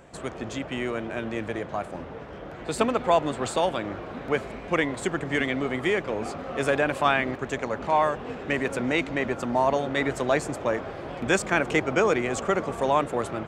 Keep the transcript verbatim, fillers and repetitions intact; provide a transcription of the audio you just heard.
with the G P U and, and the NVIDIA platform. So some of the problems we're solving with putting supercomputing in moving vehicles is identifying a particular car, maybe it's a make, maybe it's a model, maybe it's a license plate. This kind of capability is critical for law enforcement